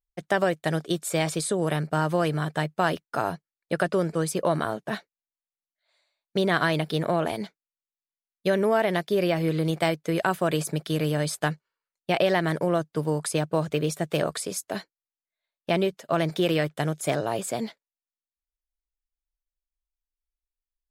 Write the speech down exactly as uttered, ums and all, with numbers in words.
et tavoittanut itseäsi suurempaa voimaa tai paikkaa, joka tuntuisi omalta. Minä ainakin olen. Jo nuorena kirjahyllyni täyttyi aforismikirjoista ja elämän ulottuvuuksia pohtivista teoksista. Ja nyt olen kirjoittanut sellaisen.